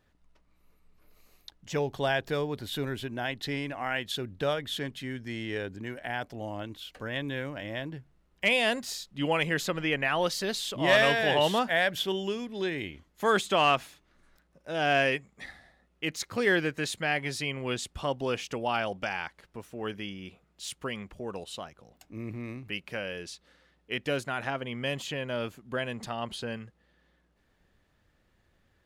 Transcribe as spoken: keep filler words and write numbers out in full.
Joel Collato with the Sooners at nineteen. All right, so Doug sent you the uh, the new Athlons, brand new, and and do you want to hear some of the analysis on yes, Oklahoma? Absolutely. First off, uh, it's clear that this magazine was published a while back before the spring portal cycle, mm-hmm. because it does not have any mention of Brennan Thompson.